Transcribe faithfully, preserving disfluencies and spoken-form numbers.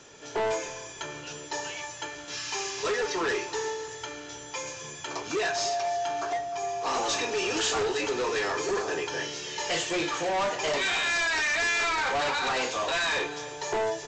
Player three. Yes. Owls can be useful even though they aren't worth anything. It's record and white label.